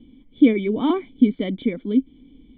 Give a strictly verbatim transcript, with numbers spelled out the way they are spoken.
"Here you are," he said cheerfully.